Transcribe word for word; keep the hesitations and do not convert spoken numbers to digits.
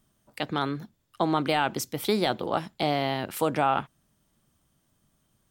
Och att man, om man blir arbetsbefriad då, eh, får dra